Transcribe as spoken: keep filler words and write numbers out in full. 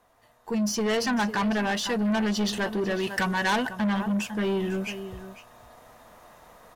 Coincideix amb la cambra baixa d'una legislatura bicameral en alguns països.